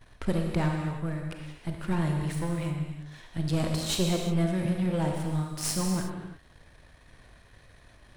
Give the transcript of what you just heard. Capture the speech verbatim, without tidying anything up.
putting down her work and crying before him, and yet she had never in her life longed so much.